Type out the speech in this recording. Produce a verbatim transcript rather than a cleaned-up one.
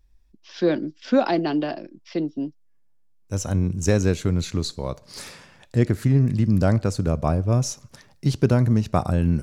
für, füreinander finden. Das ist ein sehr, sehr schönes Schlusswort. Elke, vielen lieben Dank, dass du dabei warst. Ich bedanke mich bei allen